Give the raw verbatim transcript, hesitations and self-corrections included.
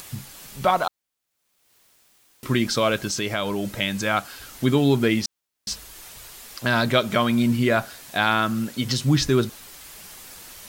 But I'm pretty excited to see how it all pans out with all of these uh, going in here. Um, you just wish there was